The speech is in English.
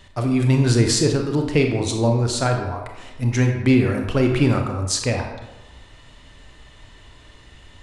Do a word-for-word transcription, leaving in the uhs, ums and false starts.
Of evenings, they sit at little tables along the sidewalk and drink beer and play pinochle and scat.